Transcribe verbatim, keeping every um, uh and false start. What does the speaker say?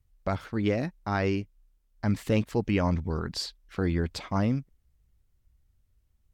Bahrieh, I am thankful beyond words for your time